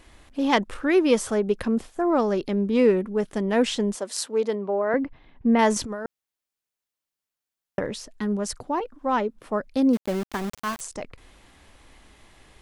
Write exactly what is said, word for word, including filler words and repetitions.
He had previously become thoroughly imbued with the notions of Swedenborg, Mesmer, and was quite ripe for anything fantastic.